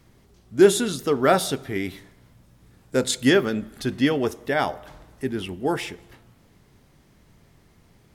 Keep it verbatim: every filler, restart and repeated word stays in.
This is the recipe that's given to deal with doubt. It is worship.